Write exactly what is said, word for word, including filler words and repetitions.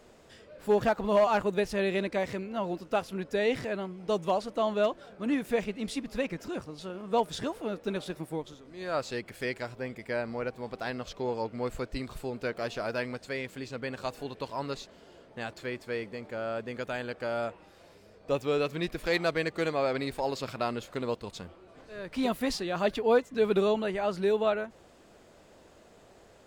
Vorig jaar kwam nog wel aardig wat wedstrijden erin en krijg je hem nou, rond de tachtig minuten tegen. En dan, dat was het dan wel. Maar nu vecht je het in principe twee keer terug. Dat is uh, wel verschil ten opzichte van vorig seizoen. Ja, zeker. Veerkracht denk ik. Uh, mooi dat we hem op het einde nog scoren. Ook mooi voor het teamgevoel natuurlijk. Als je uiteindelijk met twee een verlies naar binnen gaat, voelt het toch anders. Ja, twee twee. Ik denk, uh, denk uiteindelijk uh, dat, we, dat we niet tevreden naar binnen kunnen. Maar we hebben in ieder geval alles aan gedaan. Dus we kunnen wel trots zijn. Uh, Kian Visser, ja, had je ooit durven dromen dat je als Leeuwarden